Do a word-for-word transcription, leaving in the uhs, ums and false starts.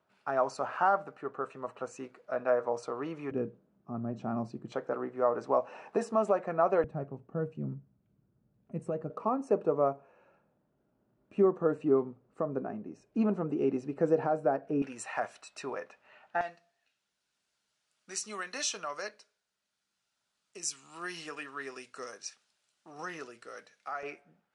I also have the Pure Perfume of Classique, and I have also reviewed it on my channel, so you can check that review out as well. This smells like another type of perfume. It's like a concept of a pure perfume from the nineties, even from the eighties, because it has that eighties heft to it. And this new rendition of it is really, really good. Really good. I